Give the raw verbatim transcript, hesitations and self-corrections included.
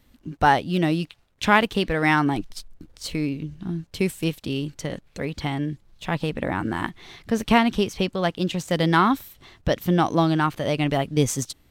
but you know, you try to keep it around like two, two fifty to three ten. Try to keep it around that because it kind of keeps people like interested enough, but for not long enough that they're going to be like, this is